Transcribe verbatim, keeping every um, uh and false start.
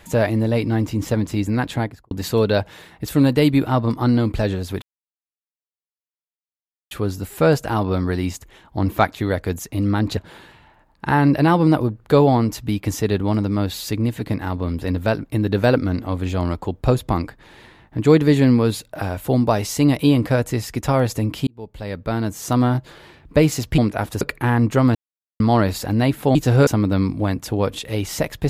in the late nineteen seventies, and that track is called Disorder. It's from the debut album Unknown Pleasures, which was the first album released on Factory Records in Manchester, and an album that would go on to be considered one of the most significant albums in, devel- in the development of a genre called post-punk. And Joy Division was uh, formed by singer Ian Curtis, guitarist and keyboard player Bernard Summer, bassist formed after Hook, and drummer Morris, and they formed Peter Hook. Some of them went to watch a Sex Pistols